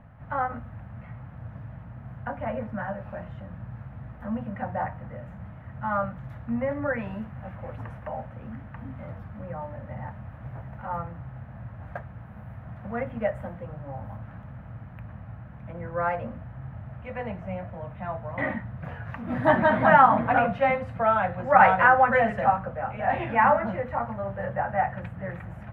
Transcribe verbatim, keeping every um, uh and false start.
Um, okay, here's my other question, and we can come back to this. Um, memory, of course, is faulty, and we all know that. Um, what if you got something wrong, and you're writing? Give an example of how wrong. Well, I mean, James Frey was right. Not in I want prison. you to talk about that. Yeah. yeah, I want you to talk a little bit about that, because there's this